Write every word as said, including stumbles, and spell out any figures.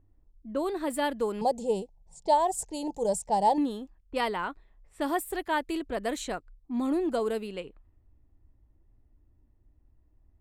दोन हजार दोन मध्ये स्टार स्क्रीन पुरस्कारांनी त्याला 'सहस्त्रकातील प्रदर्शक' म्हणून गौरविले.